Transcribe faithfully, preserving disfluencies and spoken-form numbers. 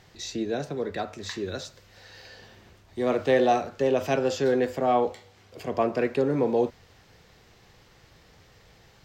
síðast, það voru ekki allir síðast. Ég var að deila, deila ferðasögunni frá, frá Bandaríkjunum og mót